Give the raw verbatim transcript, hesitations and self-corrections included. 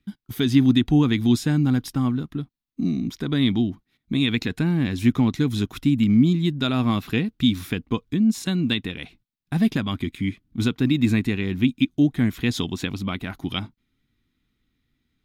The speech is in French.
Vous faisiez vos dépôts avec vos scènes dans la petite enveloppe, là. Hum, c'était bien beau. Mais avec le temps, à ce vieux compte-là vous a coûté des milliers de dollars en frais, puis vous ne faites pas une scène d'intérêt. Avec la Banque Q, vous obtenez des intérêts élevés et aucun frais sur vos services bancaires courants.